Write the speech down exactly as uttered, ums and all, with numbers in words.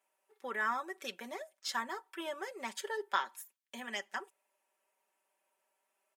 පුරාම තිබෙන ජනප්‍රියම නැචරල් පාර්ක්ස් එහෙම නැත්නම්